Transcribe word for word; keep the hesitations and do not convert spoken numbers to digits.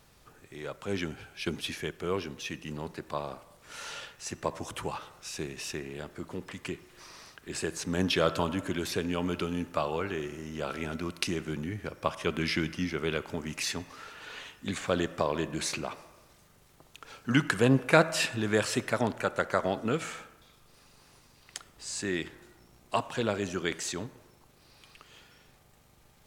Et après, je, je me suis fait peur, je me suis dit non, t'es pas, c'est pas pour toi, c'est, c'est un peu compliqué. Et cette semaine, j'ai attendu que le Seigneur me donne une parole et il n'y a rien d'autre qui est venu. À partir de jeudi, j'avais la conviction, il fallait parler de cela. Luc vingt-quatre, les versets quarante-quatre à quarante-neuf, c'est après la résurrection.